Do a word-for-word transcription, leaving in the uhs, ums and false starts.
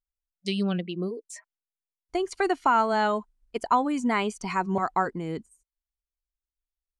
Do you want to be moved? Thanks for the follow. It's always nice to have more art nudes.